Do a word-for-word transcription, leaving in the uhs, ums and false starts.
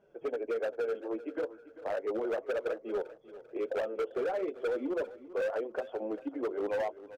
cuestiones que tiene que hacer el municipio para que vuelva a ser atractivo. Eh, cuando se da esto, y uno, hay un caso muy típico que uno va